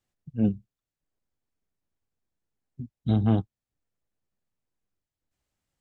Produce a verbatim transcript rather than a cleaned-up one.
مم. مهم.